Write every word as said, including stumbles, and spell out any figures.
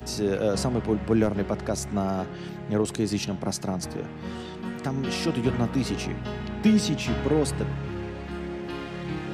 самый популярный подкаст на русскоязычном пространстве. Там счет идет на тысячи. Тысячи просто.